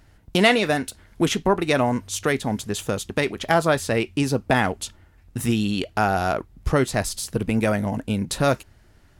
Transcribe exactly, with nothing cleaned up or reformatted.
In any event, we should probably get on straight on to this first debate, which, as I say, is about the uh, protests that have been going on in Turkey.